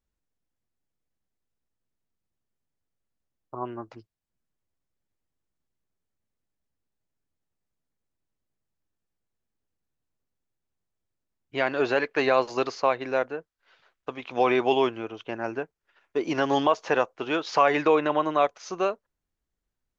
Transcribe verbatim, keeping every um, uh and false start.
Anladım. Yani özellikle yazları sahillerde tabii ki voleybol oynuyoruz genelde ve inanılmaz ter attırıyor. Sahilde oynamanın artısı da